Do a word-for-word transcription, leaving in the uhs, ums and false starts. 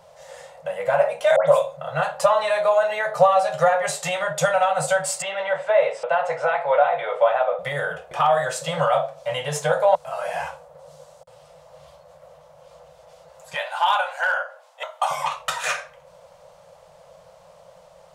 Now you gotta be careful. I'm not telling you to go into your closet, grab your steamer, turn it on and start steaming your face. But that's exactly what I do if I have a beard. Power your steamer up and you just start going, oh yeah. It's getting hot in her.